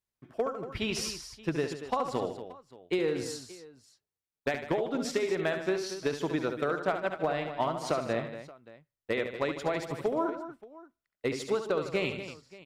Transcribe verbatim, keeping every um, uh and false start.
important piece to this puzzle is that Golden State and Memphis, this will be the third time they're playing on Sunday. They have played twice before. They split those games.